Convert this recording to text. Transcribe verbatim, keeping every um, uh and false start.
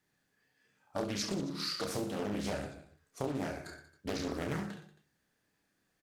El discurs que fou telerejat fou llarg, desordenat?